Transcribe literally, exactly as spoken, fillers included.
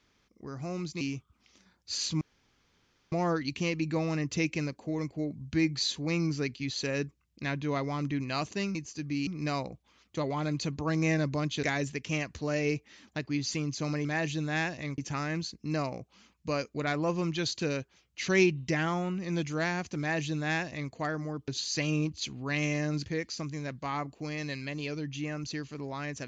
where homes need smart. You can't be going and taking the quote-unquote big swings like you said. Now, do I want him to do nothing? It needs to be no. Do I want him to bring in a bunch of guys that can't play like we've seen so many? Imagine that and times? No. But would I love him just to trade down in the draft? Imagine that and acquire more Saints, Rams picks, something that Bob Quinn and many other G Ms here for the Lions have